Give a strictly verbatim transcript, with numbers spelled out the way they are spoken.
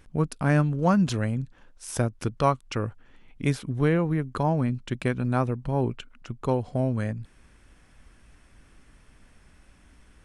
"What I am wondering," said the doctor, "is where we're going to get another boat to go home in."